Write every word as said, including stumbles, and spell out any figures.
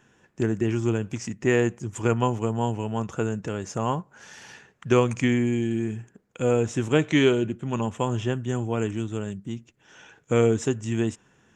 des, des Jeux Olympiques, c'était vraiment, vraiment, vraiment très intéressant. Donc, euh, euh, c'est vrai que euh, depuis mon enfance, j'aime bien voir les Jeux Olympiques, euh, cette diversité.